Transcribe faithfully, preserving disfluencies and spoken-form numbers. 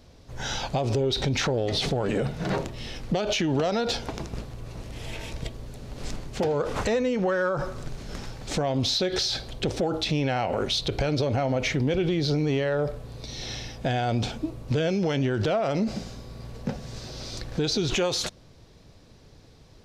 of those controls for you. But you run it for anywhere from six to fourteen hours. Depends on how much humidity is in the air. And then when you're done, this is just